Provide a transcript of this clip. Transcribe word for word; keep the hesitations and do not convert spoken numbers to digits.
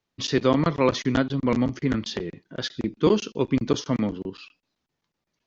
Poden ser d'homes relacionats amb el món financer, escriptors o pintors famosos.